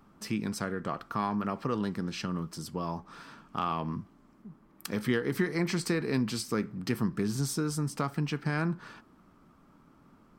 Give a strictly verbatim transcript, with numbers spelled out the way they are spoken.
t insider dot com, and I'll put a link in the show notes as well. Um, if you're if you're interested in just like different businesses and stuff in Japan,